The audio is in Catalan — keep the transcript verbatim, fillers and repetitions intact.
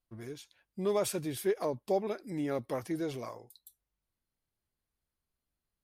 serbis no va satisfer al poble ni al partit eslau.